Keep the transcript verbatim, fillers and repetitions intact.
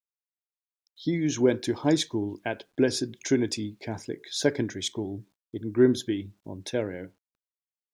Hughes went to high school at Blessed Trinity Catholic Secondary School in Grimsby, Ontario.